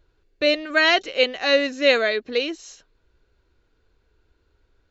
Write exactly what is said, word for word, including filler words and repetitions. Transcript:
Bin red in O zero, please.